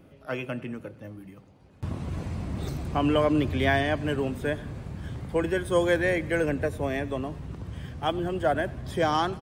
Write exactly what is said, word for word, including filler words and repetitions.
आगे कंटिन्यू करते हैं वीडियो। हम लोग अब निकले आए हैं अपने रूम से, थोड़ी देर सो गए थे, एक डेढ़ घंटा सोए हैं दोनों। अब हम जा रहे हैं थ्यान